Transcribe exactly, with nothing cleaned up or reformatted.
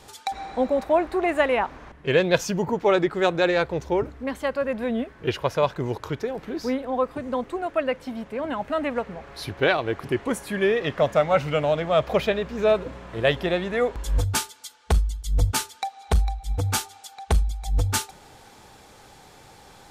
On contrôle tous les aléas. Hélène, merci beaucoup pour la découverte d'Aléa Control. Merci à toi d'être venue. Et je crois savoir que vous recrutez en plus. Oui, on recrute dans tous nos pôles d'activité, on est en plein développement. Super, bah écoutez, postulez et quant à moi, je vous donne rendez-vous à un prochain épisode. Et likez la vidéo.